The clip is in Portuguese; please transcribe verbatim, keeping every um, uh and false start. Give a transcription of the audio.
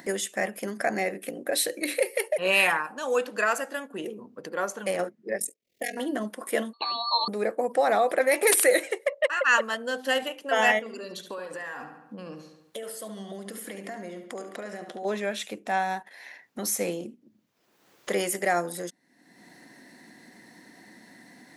Eu espero que nunca neve, que nunca chegue. É, não, oito graus é tranquilo. oito graus é tranquilo. É, pra mim não, porque eu não tenho gordura corporal pra me aquecer. Ah, mas não, tu vai ver que não Ai. é tão grande coisa. É. Hum. Eu sou muito frita mesmo. Por, por exemplo, hoje eu acho que tá, não sei, treze graus. Eu